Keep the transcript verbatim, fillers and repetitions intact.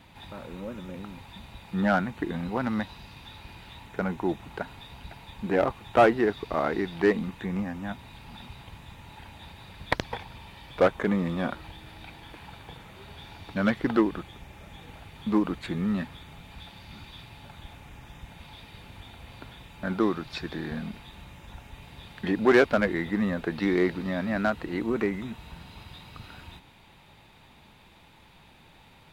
Bueno, me nhà nó chuyện quá năm mày cho nó gục ta để tay gì ở đệm từ này nhá ta cái này nhá nhà nó cái đủ đủ đủ chín nhỉ anh đủ đủ chín thì bữa đó ta nói cái này ta chưa cái nhà này nó thì bữa đấy